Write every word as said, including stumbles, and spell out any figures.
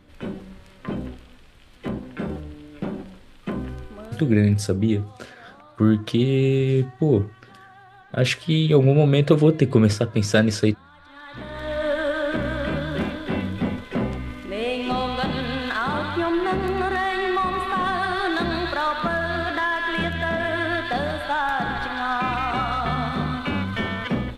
Muito grande, sabia? Porque, pô, acho que em algum momento eu vou ter que começar a pensar nisso aí.